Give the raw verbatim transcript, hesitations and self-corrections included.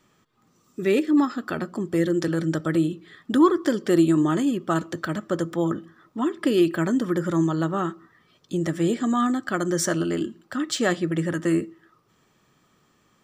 வேகமாக கடக்கும் பேருந்தில் இருந்தபடி தூரத்தில் தெரியும் மலையை பார்த்து கடப்பது போல் வாழ்க்கையை கடந்து விடுகிறோம் அல்லவா? இந்த வேகமான கடந்து செல்லலில் காட்சியாகி விடுகிறது